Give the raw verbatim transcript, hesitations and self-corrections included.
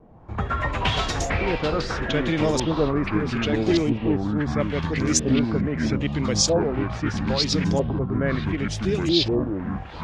Četiri nova sluga na listi nas očekuju i tu su sa prethodne liste Luka Mix sa Deep in My Soul, Lucis, Poison, Pop of the Man i Phoenix Steel.